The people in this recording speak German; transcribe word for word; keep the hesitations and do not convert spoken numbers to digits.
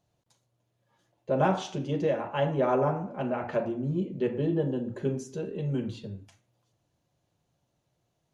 Danach studierte er ein Jahr lang an der Akademie der Bildenden Künste in München.